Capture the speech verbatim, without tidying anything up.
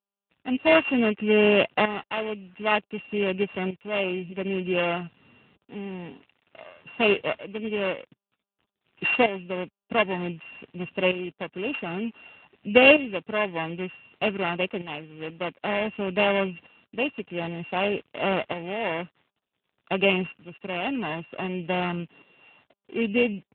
Unfortunately, uh, I would like to see a different way the media um, say uh, the media shows the problem with the stray population. There is a problem. This everyone recognizes it, but also there was basically an inside uh, a war against the stray animals, and um, we did